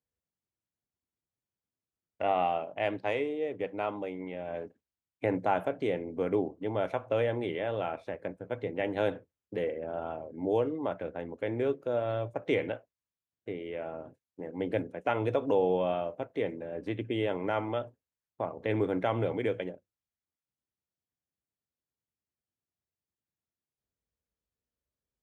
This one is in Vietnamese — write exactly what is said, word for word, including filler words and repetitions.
Ờ, em thấy Việt Nam mình ờ, hiện tại phát triển vừa đủ, nhưng mà sắp tới em nghĩ á là sẽ cần phải phát triển nhanh hơn để ờ, muốn mà trở thành một cái nước ờ, phát triển á, thì ờ, mình cần phải tăng cái tốc độ ờ, phát triển ờ, giê đê pê hàng năm á, khoảng trên mười phần trăm nữa mới được anh ạ.